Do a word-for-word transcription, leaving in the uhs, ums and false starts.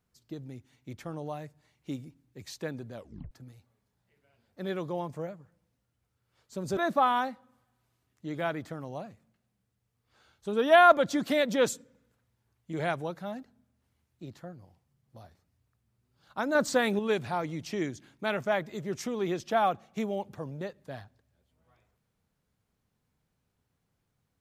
give me eternal life, he extended that to me. And it'll go on forever. Someone said, if I, you got eternal life. So said, yeah, but you can't just, you have what kind? Eternal life. I'm not saying live how you choose. Matter of fact, if you're truly his child, he won't permit that.